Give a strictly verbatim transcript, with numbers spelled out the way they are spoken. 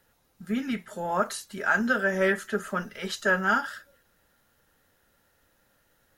Willibrord, die andere Hälfte von Echternach.